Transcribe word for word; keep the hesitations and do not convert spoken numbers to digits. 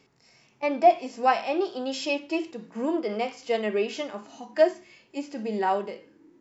And that is why any initiative to groom the next generation of hawkers is to be lauded